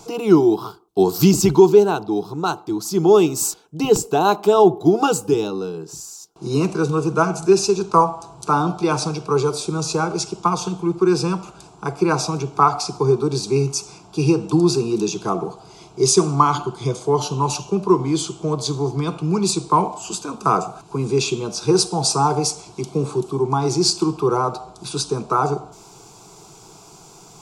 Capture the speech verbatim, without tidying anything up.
Exterior. O vice-governador Matheus Simões destaca algumas delas. E entre as novidades desse edital está a ampliação de projetos financiáveis que passam a incluir, por exemplo, a criação de parques e corredores verdes que reduzem ilhas de calor. Esse é um marco que reforça o nosso compromisso com o desenvolvimento municipal sustentável, com investimentos responsáveis e com um futuro mais estruturado e sustentável.